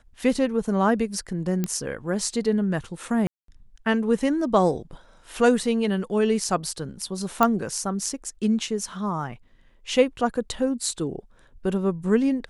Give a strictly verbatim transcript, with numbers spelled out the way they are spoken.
fitted with a Liebig's condenser, rested in a metal frame, and within the bulb, floating in an oily substance, was a fungus some six inches high, shaped like a toadstool, but of a brilliant